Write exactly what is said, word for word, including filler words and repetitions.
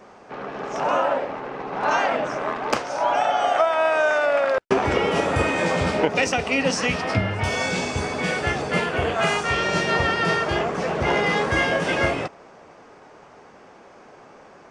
Besser geht es nicht.